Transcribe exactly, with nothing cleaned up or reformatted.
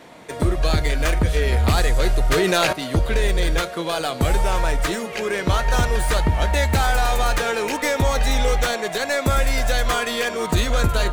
દુર્ભાગે નર્ક એ હારે હોય તો કોઈ નાતી ઉકળે નહીં નખવાલા મળદામાં જીવ પૂરે માતાનું સત હટે કાળા વાદળ ઉગે મોજી લોદન જને મળી જાય માડી એનું જીવન થાય